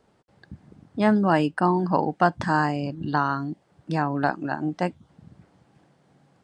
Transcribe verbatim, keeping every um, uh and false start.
因為剛好不太冷又涼涼的，